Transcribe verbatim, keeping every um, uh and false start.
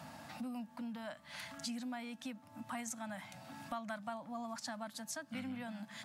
Бүгінгі күнді жиырма эки пайыз ғана балдар балабақшаға барып жатса, бір миллион